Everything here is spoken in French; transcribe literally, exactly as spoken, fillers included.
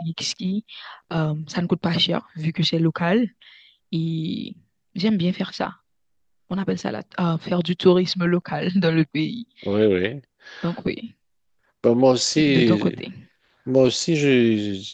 X qui, euh, ça ne coûte pas cher vu que c'est local. Et j'aime bien faire ça. On appelle ça la- euh, faire du tourisme local dans le pays. Oui, oui. Donc oui. Ben, moi Et de ton aussi, côté. moi aussi, j'ai